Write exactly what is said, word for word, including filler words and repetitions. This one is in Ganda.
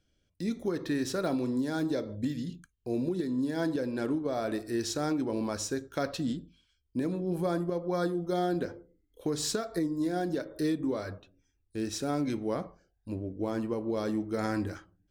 Equator esala mu nnyanja bbiri omuli ennyanja Nalubaale esangibwa mu masekkati ne mu buvanjuba bwa Uganda kw'ossa ennyanja Edward esangibwa mu bugwanjuba bwa Uganda.